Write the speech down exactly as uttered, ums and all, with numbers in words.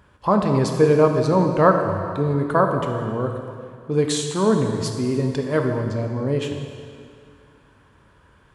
Ponting has fitted up his own darkroom, doing the carpentering work with extraordinary speed and to everyone's admiration.